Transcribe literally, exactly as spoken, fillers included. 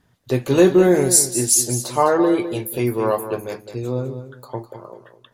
The Gliberens is entirely in favor of the methylene compound.